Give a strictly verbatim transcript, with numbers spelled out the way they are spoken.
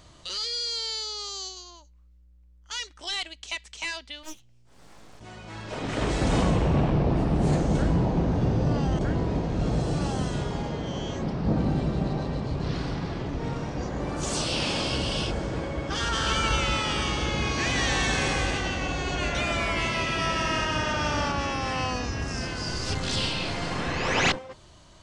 Ooh! I'm glad we kept Cow Dewey.